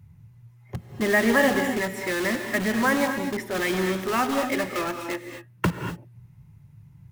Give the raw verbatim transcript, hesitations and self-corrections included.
Nell'arrivare a destinazione, la Germania conquistò la Jugoslavia e la Croazia.